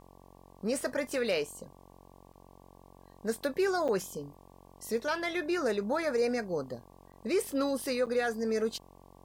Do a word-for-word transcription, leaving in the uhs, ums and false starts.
Не сопротивляйся. Наступила осень. Светлана любила любое время года. Весну с ее грязными ручьями